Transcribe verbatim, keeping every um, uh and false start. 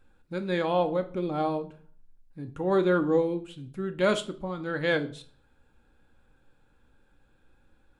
Then they all wept aloud, and tore their robes, and threw dust upon their heads.